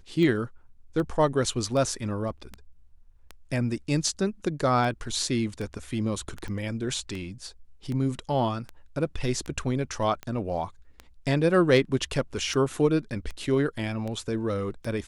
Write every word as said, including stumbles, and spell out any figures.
Here, their progress was less interrupted. And the instant the guide perceived that the females could command their steeds, he moved on at a pace between a trot and a walk, and at a rate which kept the sure-footed and peculiar animals they rode at a